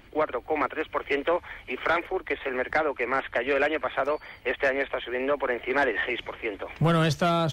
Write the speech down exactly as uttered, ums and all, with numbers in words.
cuatro coma tres por ciento, y Frankfurt, que es el mercado que más cayó el año pasado, este año está subiendo por encima del seis por ciento. Bueno, estas